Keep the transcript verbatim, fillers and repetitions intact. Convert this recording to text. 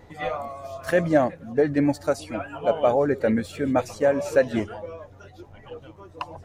Très bien, belle démonstration ! La parole est à Monsieur Martial Saddier.